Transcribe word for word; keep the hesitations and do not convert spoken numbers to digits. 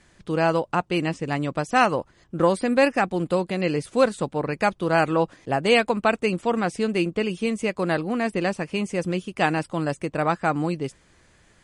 capturado apenas el año pasado. Rosenberg apuntó que en el esfuerzo por recapturarlo, la D E A comparte información de inteligencia con algunas de las agencias mexicanas con las que trabaja muy de